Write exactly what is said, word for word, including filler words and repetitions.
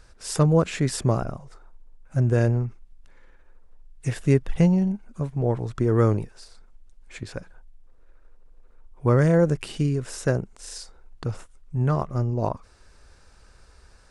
Somewhat she smiled, and then, "If the opinion of mortals be erroneous," she said, "where'er the key of sense doth not unlock,